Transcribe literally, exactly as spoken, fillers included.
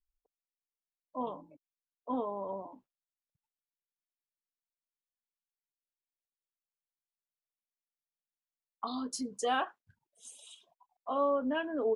어, 어, 어, 아, 진짜? 어, 나는